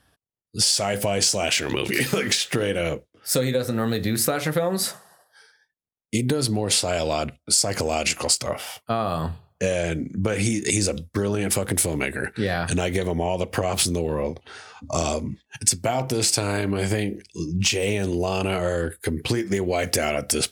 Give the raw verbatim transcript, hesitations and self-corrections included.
sci-fi slasher movie, like straight up. So he doesn't normally do slasher films? He does more psycholo- psychological stuff. Oh. And but he he's a brilliant fucking filmmaker. Yeah. And I give him all the props in the world. Um, it's about this time, I think Jay and Lana are completely wiped out at this